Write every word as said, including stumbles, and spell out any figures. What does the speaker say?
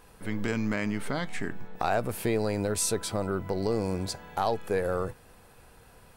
having been manufactured. I have a feeling there's six hundred balloons out there.